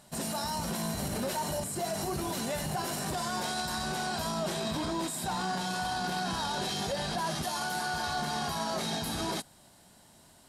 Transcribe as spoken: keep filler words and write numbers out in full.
제발 내가 내 부르에다가 부르사